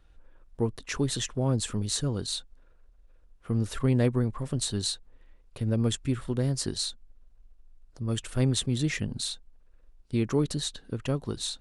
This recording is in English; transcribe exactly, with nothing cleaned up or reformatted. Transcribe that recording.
brought the choicest wines from his cellars. From the three neighbouring provinces came the most beautiful dancers, the most famous musicians, the adroitest of jugglers.